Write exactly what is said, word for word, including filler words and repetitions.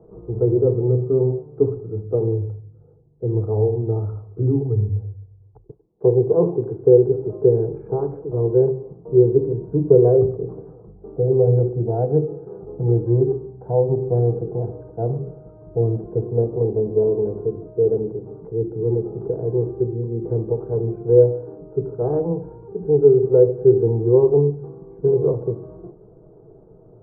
Und bei jeder Benutzung duftet es dann im Raum nach Blumen. Was uns auch gut gefällt, ist, dass der Shark-Sauger hier wirklich super leicht ist. Stellen wir hier auf die Waage und ihr seht eintausendzweihundertsechsundachtzig Gramm. Und das merkt man beim Saugen natürlich sehr, damit das Gerät drin ist, gut geeignet für die, die keinen Bock haben, schwer zu tragen, beziehungsweise vielleicht für Senioren. Schön ist auch, dass